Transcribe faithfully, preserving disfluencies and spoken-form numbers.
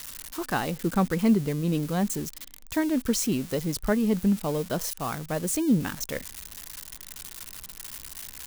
Hawkeye, who comprehended their meaning glances, turned and perceived that his party had been followed thus far by the singing master.